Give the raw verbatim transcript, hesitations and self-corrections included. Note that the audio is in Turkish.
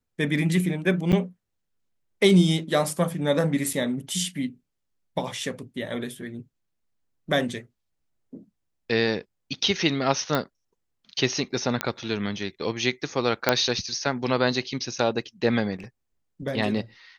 Ve birinci filmde bunu en iyi yansıtan filmlerden birisi yani. Müthiş bir başyapıt yani öyle söyleyeyim. Bence. Ee, iki filmi aslında kesinlikle sana katılıyorum öncelikle. Objektif olarak karşılaştırsam buna bence kimse sağdaki dememeli. Bence de. Yani